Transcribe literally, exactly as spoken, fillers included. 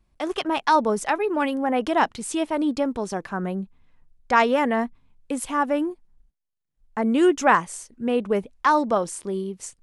I look at my elbows every morning when I get up to see if any dimples are coming. Diana is having a new dress made with elbow sleeves.